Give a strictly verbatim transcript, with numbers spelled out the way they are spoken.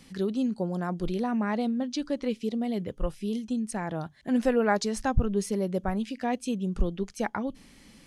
grâu din comuna Burila Mare merge către firmele de profil din țară. În felul acesta, produsele de panificație din producția auto